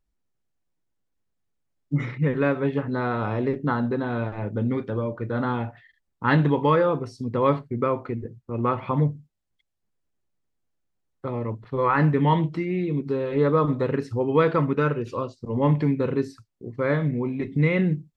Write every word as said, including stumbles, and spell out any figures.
لا يا باشا، احنا عيلتنا عندنا بنوتة بقى وكده. انا عندي بابايا بس متوفي بقى وكده، الله يرحمه. يا رب. فعندي مامتي مد... هي بقى مدرسة. هو بابايا كان مدرس اصلا ومامتي مدرسة، وفاهم، والاتنين